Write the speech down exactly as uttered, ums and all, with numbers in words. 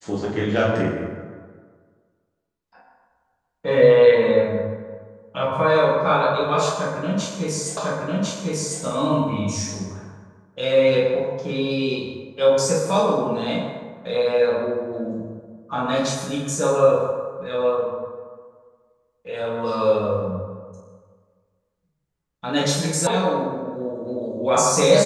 Força que ele já teve. É, Rafael, cara, eu acho que a grande, ques- a grande questão, bicho, é porque é o que você falou, né? É, o, a Netflix, ela, ela, ela, a Netflix é o, o, o o acesso